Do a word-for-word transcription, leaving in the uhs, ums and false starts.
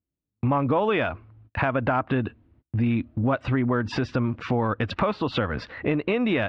Mongolia have adopted the what three-word system for its postal service. In India,